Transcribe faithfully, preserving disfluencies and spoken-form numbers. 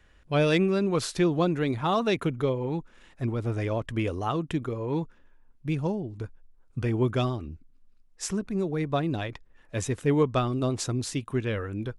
While England was still wondering how they could go, and whether they ought to be allowed to go, behold, they were gone, slipping away by night, as if they were bound on some secret errand.